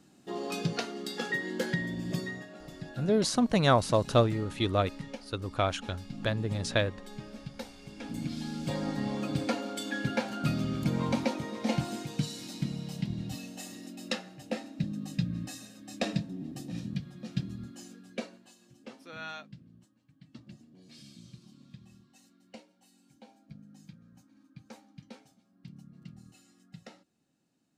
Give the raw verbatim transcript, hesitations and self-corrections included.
"And there is something else I'll tell you if you like," said Lukashka, bending his head. What's up?